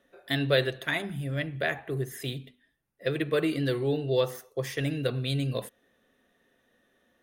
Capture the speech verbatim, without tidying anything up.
And by the time he went back to his seat, everybody in the room was questioning the meaning of it.